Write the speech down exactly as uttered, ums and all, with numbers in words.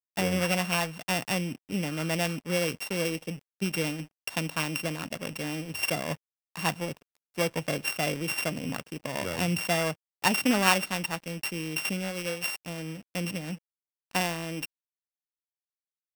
I mean, we're going to have a, a, you know, momentum really, truly, we could be doing ten times the amount that we're doing and still have local folks say we still need more people. Right. And so I spend a lot of time talking to senior leaders in engineering, and